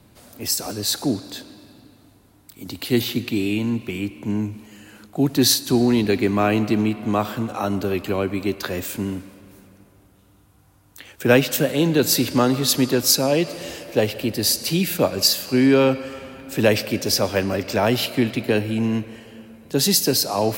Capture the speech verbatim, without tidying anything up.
ist alles gut. In die Kirche gehen, beten, Gutes tun, in der Gemeinde mitmachen, andere Gläubige treffen. Vielleicht verändert sich manches mit der Zeit, vielleicht geht es tiefer als früher, vielleicht geht es auch einmal gleichgültiger hin. Das ist das Auf